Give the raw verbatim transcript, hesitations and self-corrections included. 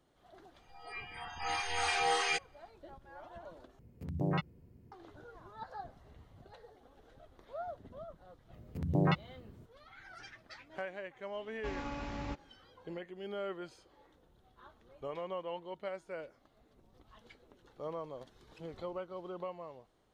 Hey, hey, come over here. You're making me nervous. No, no, no, don't go past that. No, no, no. Here, go back over there by mama.